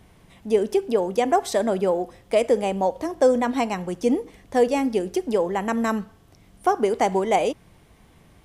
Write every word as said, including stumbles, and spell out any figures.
Giữ chức vụ Giám đốc Sở Nội vụ kể từ ngày một tháng tư năm hai nghìn không trăm mười chín, thời gian giữ chức vụ là năm năm. Phát biểu tại buổi lễ,